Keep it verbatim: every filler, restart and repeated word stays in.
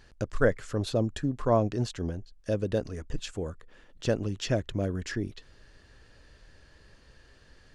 A prick from some two-pronged instrument, evidently a pitchfork, gently checked my retreat.